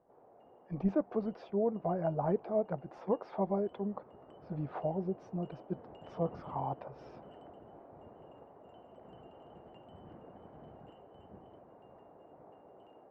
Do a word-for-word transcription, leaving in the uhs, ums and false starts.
In dieser Position war er Leiter der Bezirksverwaltung sowie Vorsitzender des Bezirksrates.